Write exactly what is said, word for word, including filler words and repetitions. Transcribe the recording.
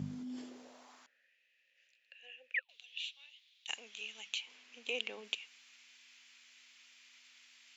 Кораблик большой, так делать, где люди?